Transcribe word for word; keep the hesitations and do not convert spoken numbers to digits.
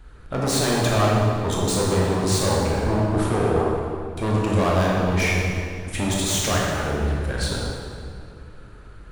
At the same time was also Gabriel the soldier who, before, through the divine admonition, refused to strike the holy confessor.